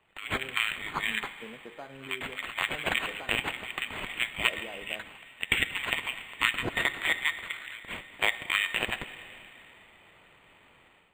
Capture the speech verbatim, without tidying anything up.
thì, thì nó sẽ tăng đi luôn, nó sẽ tăng dạ dày ra.